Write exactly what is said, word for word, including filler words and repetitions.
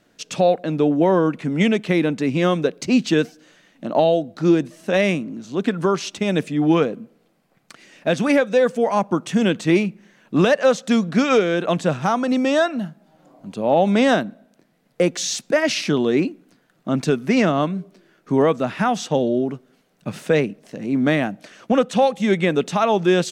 taught in the word, communicate unto him that teacheth in all good things. Look at verse ten if you would. As we have therefore opportunity, let us do good unto how many men? Unto all men, especially unto them who are of the household of faith. Amen. I want to talk to you again. The title of this